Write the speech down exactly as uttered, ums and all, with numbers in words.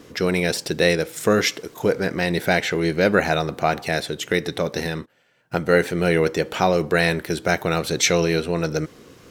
joining us today, the first equipment manufacturer we've ever had on the podcast, so it's great to talk to him. I'm very familiar with the Apollo brand because back when I was at Scholle, it was one of the